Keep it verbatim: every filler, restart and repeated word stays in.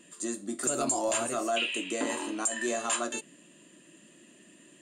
Just because I'm hard, I light up the gas and I get hot like a